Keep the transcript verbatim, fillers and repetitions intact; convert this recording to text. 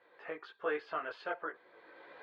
takes place on a separate